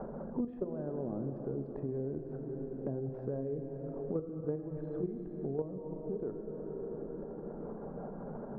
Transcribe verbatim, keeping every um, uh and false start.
Who shall analyze those tears and say whether they were sweet or bitter?